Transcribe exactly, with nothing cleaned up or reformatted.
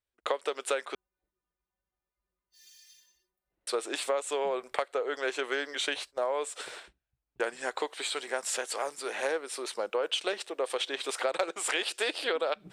kommt er mit seinen Cousins, weiß ich was so, und packt da irgendwelche wilden Geschichten aus. Janina guckt mich so die ganze Zeit so an, so, hä, wieso ist mein Deutsch schlecht oder verstehe ich das gerade alles richtig? Oder